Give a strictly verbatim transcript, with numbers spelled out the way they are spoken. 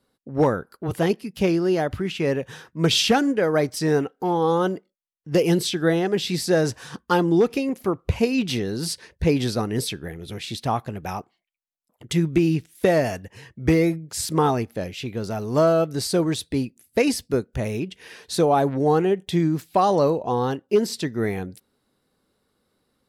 work. Well, thank you, Kaylee. I appreciate it. Mashunda writes in on the Instagram and she says, I'm looking for pages, pages on Instagram is what she's talking about, to be fed. Big smiley face. She goes, I love the Sober Speak Facebook page, so I wanted to follow on Instagram.